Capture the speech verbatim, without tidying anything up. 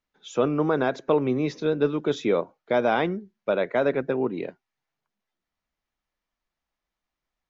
Són nomenats pel Ministre d'Educació cada any per a cada categoria.